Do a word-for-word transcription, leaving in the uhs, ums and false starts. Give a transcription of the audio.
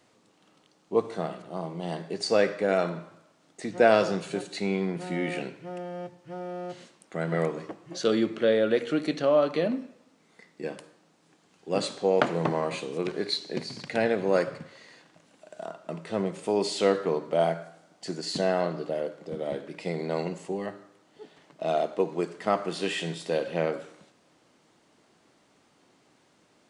What kind? Oh man, it's like um, two thousand fifteen Fusion, primarily. So you play electric guitar again? Yeah, Les Paul through a Marshall. It's it's kind of like uh, I'm coming full circle back to the sound that I that I became known for, uh, but with compositions that have